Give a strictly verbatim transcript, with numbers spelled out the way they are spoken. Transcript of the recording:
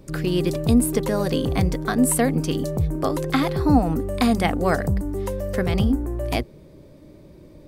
created instability and uncertainty, both at home and at work. For many,